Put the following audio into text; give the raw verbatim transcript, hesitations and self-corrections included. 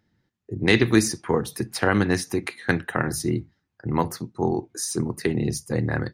It natively supports deterministic concurrency and multiple simultaneous dynamics.